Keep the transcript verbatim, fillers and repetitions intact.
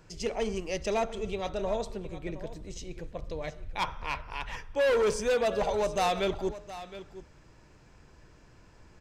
jilcayhin ee jalaabta u yimaadana hoosta ma ka geli kartid ishii ka farta waay boo sidee baad wax u wadaa meel ku